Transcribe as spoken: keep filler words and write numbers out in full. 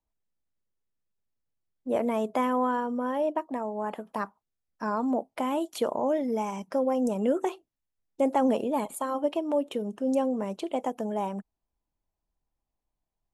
Dạo này tao à, mới bắt đầu à, thực tập ở một cái chỗ là cơ quan nhà nước ấy. Nên tao nghĩ là so với cái môi trường tư nhân mà trước đây tao từng làm